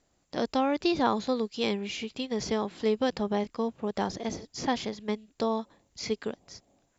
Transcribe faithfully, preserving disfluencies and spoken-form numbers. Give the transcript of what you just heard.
The authorities are also looking at restricting the sale of flavoured tobacco products as such as menthol cigarettes